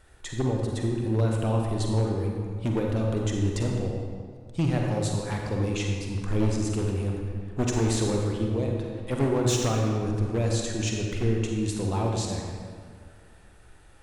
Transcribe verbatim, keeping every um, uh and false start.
To the multitude and left off his motoring, he went up into the temple. He had also acclamations and praises given him, which way soever he went, everyone striving with the rest who should appear to use the loudest